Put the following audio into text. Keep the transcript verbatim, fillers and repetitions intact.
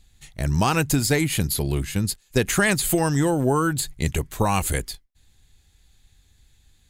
and monetization solutions that transform your words into profit.